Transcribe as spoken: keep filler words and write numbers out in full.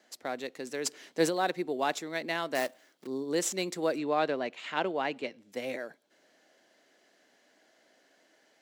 project, because there's there's a lot of people watching right now that listening to what you are, they're like, how do I get there?